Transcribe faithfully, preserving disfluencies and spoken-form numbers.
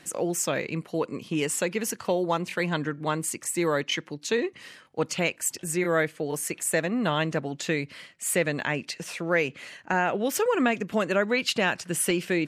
It's also important here. So give us a call, one three hundred one six zero two two two, or text zero four six seven nine two two seven eight three. Uh, I also want to make the point that I reached out to the seafood